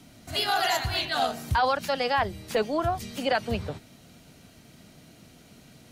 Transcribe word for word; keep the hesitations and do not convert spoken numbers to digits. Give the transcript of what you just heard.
Gratuitos. Aborto legal, seguro y gratuito.